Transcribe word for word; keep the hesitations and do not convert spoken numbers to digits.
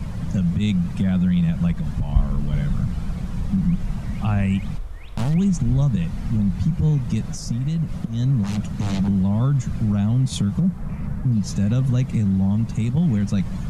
a big gathering at like a bar or whatever, I always love it when people get seated in like a large round circle instead of like a long table where it's like